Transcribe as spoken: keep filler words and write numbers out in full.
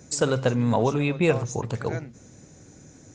سله ترمیمولو یې بیرته پورته کوو.